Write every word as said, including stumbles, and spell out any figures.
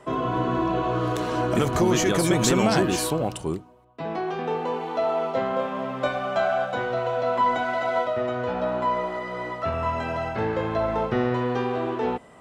And of course you can mix and match les sons entre eux.